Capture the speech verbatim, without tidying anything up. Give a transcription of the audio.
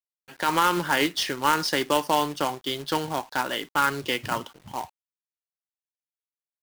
咁啱喺荃灣四波坊撞見中學隔離班嘅舊同學。